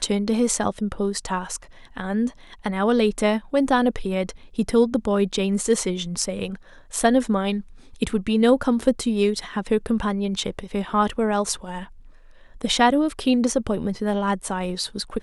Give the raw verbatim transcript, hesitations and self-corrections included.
turned to his self-imposed task, and, an hour later, when Dan appeared, he told the boy Jane's decision, saying, "Son of mine, it would be no comfort to you to have her companionship if her heart were elsewhere." The shadow of keen disappointment in the lad's eyes was quickly